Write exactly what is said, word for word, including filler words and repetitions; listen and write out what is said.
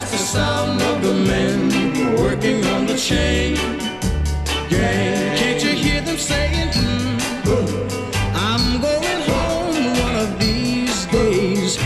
The sound of the men working on the chain gang. Can't you hear them saying, mm, I'm going home one of these days.